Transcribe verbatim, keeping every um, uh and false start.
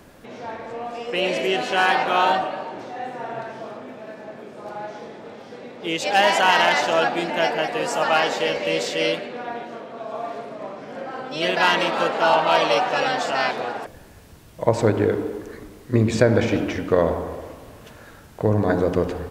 pénzbírsággal és elzárással büntethető szabálysértéssé nyilvánította a hajléktalanságot. Az, hogy mink szembesítsük a kormányzatot